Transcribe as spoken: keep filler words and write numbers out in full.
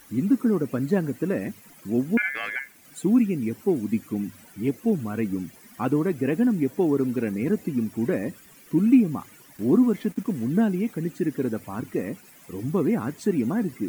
இந்துக்களோட பஞ்சாங்கத்துல ஒவ்வொரு சூரியன் எப்போ உதிக்கும், எப்போ மறையும், அதோட கிரகணம் எப்போ வருங்கிற நேரத்தையும் கூட துல்லியமா ஒரு வருஷத்துக்கு முன்னாலேயே கணிச்சிருக்கிறத பார்க்க ரொம்பவே ஆச்சரியமா இருக்கு.